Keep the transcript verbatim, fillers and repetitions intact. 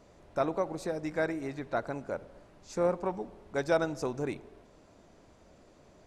तालुका कृषी अधिकारी ए जी टाकणकर, शहर प्रमुख गजानन चौधरी।